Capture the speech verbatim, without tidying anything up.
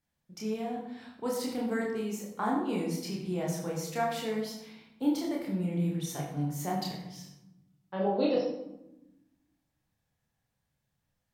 idea was to convert these unused T P S waste structures into the community recycling centers. And when we